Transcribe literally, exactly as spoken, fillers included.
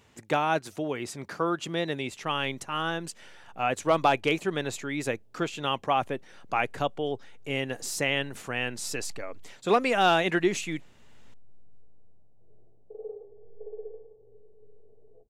God's voice, encouragement in these trying times. Uh, it's run by Gaither Ministries, a Christian nonprofit by a couple in San Francisco. So let me uh, introduce you